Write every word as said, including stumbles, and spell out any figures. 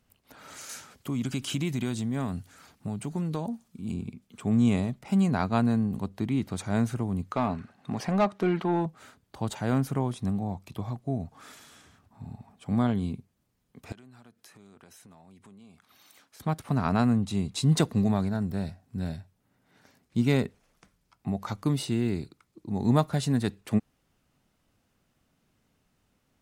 또 이렇게 길이 들여지면 뭐 조금 더 이 종이에 펜이 나가는 것들이 더 자연스러우니까 뭐 생각들도 더 자연스러워지는 것 같기도 하고 어, 정말 이 베른하르트 레스너 이분이 스마트폰을 안 하는지 진짜 궁금하긴 한데 네 이게 뭐 가끔씩 뭐 음악 하시는 제 종